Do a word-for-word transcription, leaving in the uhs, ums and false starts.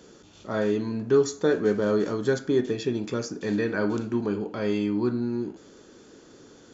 I'm those type whereby I will I will just pay attention in class and then I won't do my ho~ I won't